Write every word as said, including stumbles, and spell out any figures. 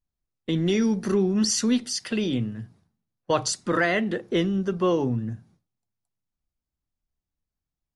A new broom sweeps clean what's bred in the bone.